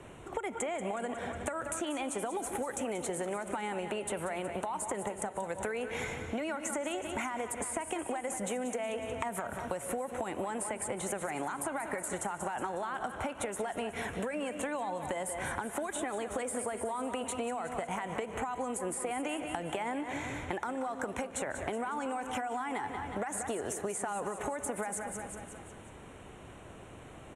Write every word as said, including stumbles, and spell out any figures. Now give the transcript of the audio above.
Look what it did, more than thirteen inches, almost fourteen inches in North Miami Beach of rain. Boston picked up over three. New York City had its second wettest June day ever with four point one six inches of rain. Lots of records to talk about and a lot of pictures. Let me bring you through all of this. Unfortunately, places like Long Beach, New York that had big problems in Sandy, again, an unwelcome picture. In Raleigh, North Carolina, rescues. We saw reports of rescues.